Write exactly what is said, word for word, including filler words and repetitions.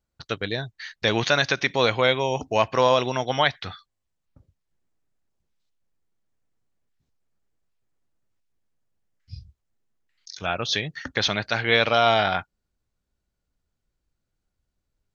de pelea. ¿Te gustan este tipo de juegos o has probado alguno como estos? Claro, sí, que son estas guerras.